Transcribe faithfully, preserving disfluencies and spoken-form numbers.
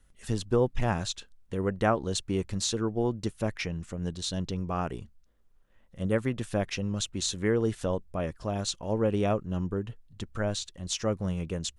If his bill passed, there would doubtless be a considerable defection from the dissenting body, and every defection must be severely felt by a class already outnumbered, depressed, and struggling against